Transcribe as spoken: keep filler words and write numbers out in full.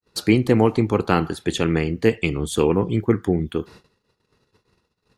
La spinta è molto importante specialmente, e non solo, in quel punto.